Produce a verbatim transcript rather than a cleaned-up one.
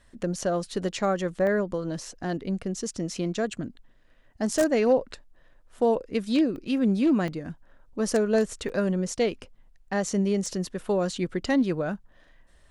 themselves to the charge of variableness and inconsistency in judgment. And so they ought. For if you, even you, my dear, were so loath to own a mistake, as in the instance before us you pretend you were,